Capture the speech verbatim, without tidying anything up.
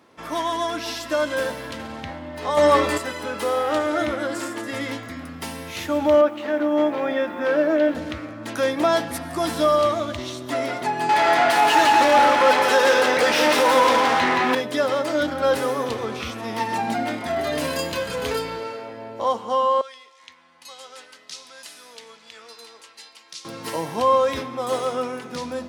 کشتن عاطفه بستی شما که روی دل قیمت گذاشتی که حرمت عشقا نگر نداشتی. آهای مردم دنیا، آهای مردم